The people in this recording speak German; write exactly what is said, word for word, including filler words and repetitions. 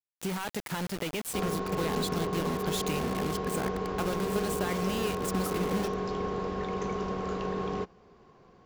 die harte Kante der jetzigen südkoreanischen Regierung verstehen, ehrlich gesagt. Aber du würdest sagen, nee, es muss eben